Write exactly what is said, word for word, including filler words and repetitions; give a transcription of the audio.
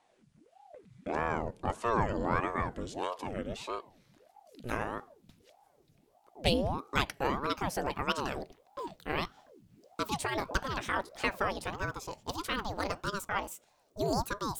Wow, I feel like a lot of rappers need to hear this shit. No? B, like, uh, when it comes to, like, originality, alright? If you're trying to, depending on how, how far you're trying to go with this shit, if you're trying to be one of the biggest artists, you need to be